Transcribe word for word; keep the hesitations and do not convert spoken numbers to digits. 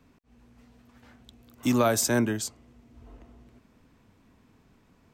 Eli Sanders.